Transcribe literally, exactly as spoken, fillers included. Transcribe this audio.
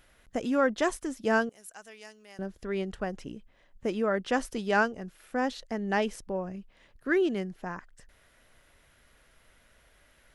that you are just as young as other young men of three and twenty, that you are just a young and fresh and nice boy, green in fact.